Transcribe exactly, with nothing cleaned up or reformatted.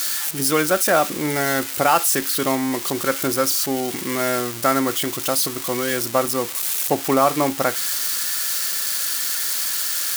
Wizualizacja pracy, którą konkretny zespół w danym odcinku czasu wykonuje, jest bardzo popularną praktyką.